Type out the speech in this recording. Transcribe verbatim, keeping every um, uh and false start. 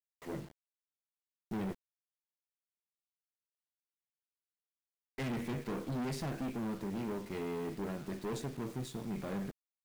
En efecto, y es aquí cuando te digo que durante todo ese proceso mi padre